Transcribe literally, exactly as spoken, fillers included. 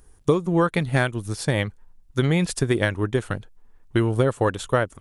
Though the work in hand was the same, the means to the end were different. We will therefore describe them.